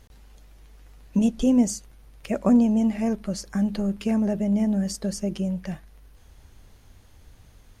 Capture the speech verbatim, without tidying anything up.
Mi timis, ke oni min helpos antaŭ kiam la veneno estos aginta.